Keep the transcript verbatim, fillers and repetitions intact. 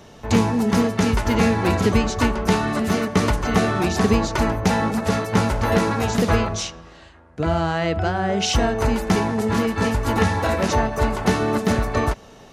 Do, do, do, do, do, reach the beach. Do, do, do, do, do, reach the beach. Do, do, do, reach the beach. Bye bye shark. Do, do, do, do, do, bye bye shark.